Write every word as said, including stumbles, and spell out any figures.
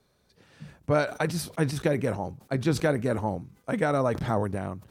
But I just I just got to get home. I just got to get home. I got to like power down.